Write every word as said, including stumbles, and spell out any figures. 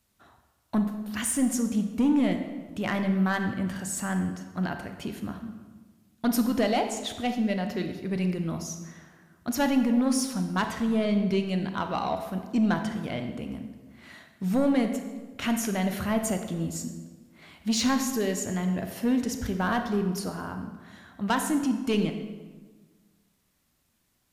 Und was sind so die Dinge, die einen Mann interessant und attraktiv machen? Und zu guter Letzt sprechen wir natürlich über den Genuss. Und zwar den Genuss von materiellen Dingen, aber auch von immateriellen Dingen. Womit kannst du deine Freizeit genießen? Wie schaffst du es, ein erfülltes Privatleben zu haben? Und was sind die Dinge,